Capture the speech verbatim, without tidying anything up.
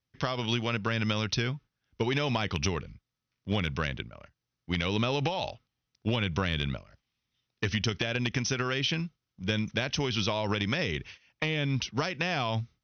probably wanted Brandon Miller too. But we know Michael Jordan wanted Brandon Miller. We know LaMelo Ball wanted Brandon Miller. If you took that into consideration, then that choice was already made. And right now,